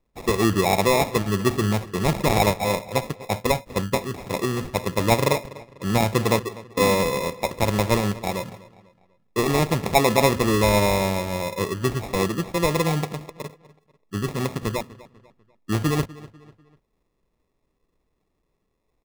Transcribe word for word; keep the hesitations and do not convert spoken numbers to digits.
سعودي عربية واحدة من الجسم نفسه نفسه على رأس الحفلة. صدقني إسرائيل مش هتتجرأ إنها تبرد كرنفال المساعدات، لأنه مثلا تقلل درجة الجيش السعودي. لسه بقى ضربها عن بكرة الجيش المصري تجاه